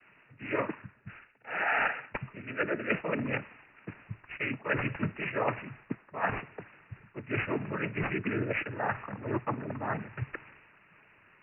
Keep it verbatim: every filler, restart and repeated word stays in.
Quella delle fogne, sì, quasi tutti i giochi, quasi, tutti sono pure invisibili sull'acqua, non lo fanno mai.